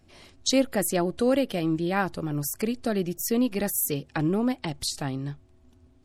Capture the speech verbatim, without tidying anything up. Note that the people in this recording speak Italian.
Cercasi autore che ha inviato manoscritto alle edizioni Grasset a nome Epstein.